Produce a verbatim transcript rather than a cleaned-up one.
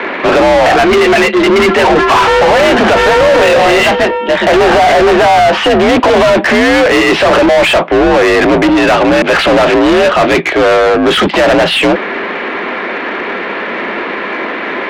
Les militaires ou pas. Oui, tout à fait, non, mais elle les a, elle les a séduits, convaincus, et ça vraiment en chapeau, et elle mobilise l'armée vers son avenir avec euh, le soutien à la nation.